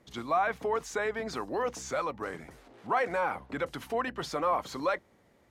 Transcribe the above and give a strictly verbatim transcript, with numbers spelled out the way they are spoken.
July fourth savings are worth celebrating. Right now, get up to forty percent off select